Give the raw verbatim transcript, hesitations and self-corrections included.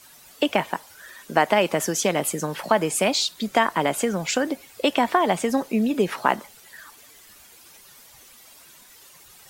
et Kapha. Vata est associé à la saison froide et sèche, Pitta à la saison chaude et Kapha à la saison humide et froide.